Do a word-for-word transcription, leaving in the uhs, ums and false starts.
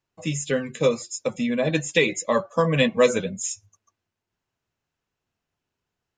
southeastern coasts of the United States are permanent residents.